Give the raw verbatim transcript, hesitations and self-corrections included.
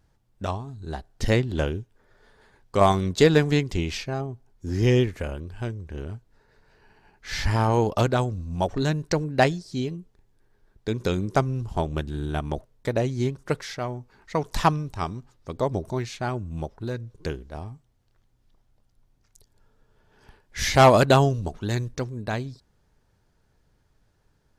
Đó là thế lữ. Còn chế lương viên thì sao? Ghê rợn hơn nữa. Sao ở đâu mọc lên trong đáy giếng? Tưởng tượng tâm hồn mình là một cái đáy giếng rất sâu, sâu thăm thẳm, và có một ngôi sao mọc lên từ đó. Sao ở đâu mọc lên trong đáy?